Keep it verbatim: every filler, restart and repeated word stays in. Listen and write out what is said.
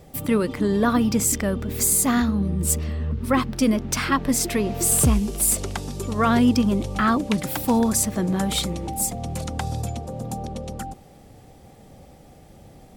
through a kaleidoscope of sounds, wrapped in a tapestry of scents, riding an outward force of emotions.